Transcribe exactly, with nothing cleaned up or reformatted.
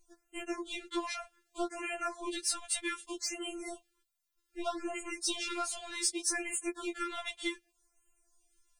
Не других душ, которые находятся у тебя в подчинении. Планируйте же разумные специалисты по экономике.